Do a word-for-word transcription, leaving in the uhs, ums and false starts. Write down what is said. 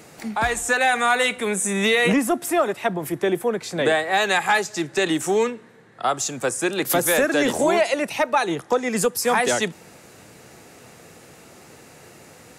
السلام عليكم سيدي. لي زوبسيون اللي تحبهم في تليفونك شنو هي؟ انا حاجتي بتليفون باش نفسر لك كيفاه التليفون. فسر لي خويا اللي تحب عليه، قول لي لي زوبسيون تاعك.